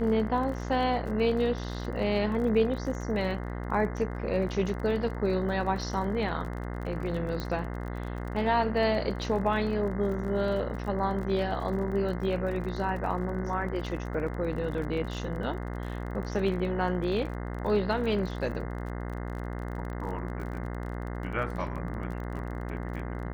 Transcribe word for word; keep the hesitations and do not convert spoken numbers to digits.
Nedense Venüs, eee, hani Venüs ismi artık eee, çocuklara da koyulmaya başlandı ya e, günümüzde. Herhalde çoban yıldızı falan diye anılıyor diye böyle güzel bir anlamı var diye çocuklara koyuluyordur diye düşündüm. Yoksa bildiğimden değil. O yüzden Venüs dedim. Çok doğru dedin. Güzel salladın ve tutturdun. Tebrik ediyorum.